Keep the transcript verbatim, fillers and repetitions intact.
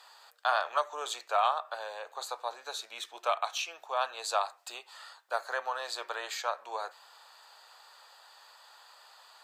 Eh, una curiosità, eh, questa partita si disputa a cinque anni esatti da Cremonese Brescia due a